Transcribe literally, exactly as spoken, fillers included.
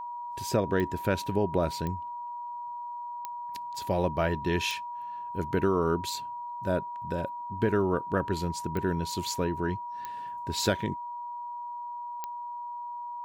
to celebrate the festival blessing. It's followed by a dish of bitter herbs. That that bitter re- represents the bitterness of slavery. The second